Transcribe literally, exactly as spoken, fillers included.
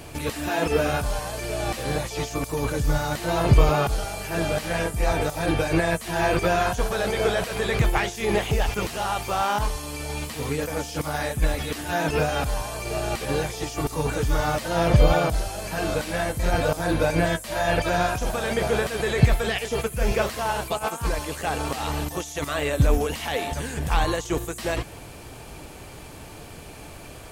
الحربة الحشيش والكوكاز مع كهربا، هالبنات قاعدة هالبنات هربة، شوف الأمي كلها اللي كيف عايشين احياء في الغابة، وهي ترش معايا تلاقي الحربة الحشيش والكوكاز مع كهربا، هالبنات قاعدة هالبنات هربة، شوف الأمي كلها اللي كيف يعيشوا في الزنقة الخاربة. بس تلاقي الخاربة خش معايا لو الحي، تعال شوف سناك